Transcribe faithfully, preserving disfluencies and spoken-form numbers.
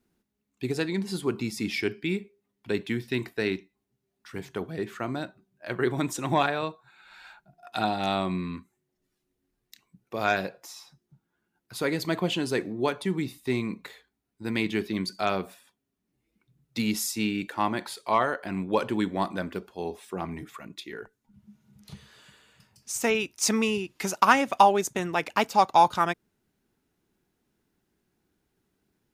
because I think this is what D C should be, but I do think they drift away from it every once in a while. Um, but so I guess my question is like, what do we think the major themes of D C Comics are, and what do we want them to pull from New Frontier? Say to me, because I've always been like, I talk all comic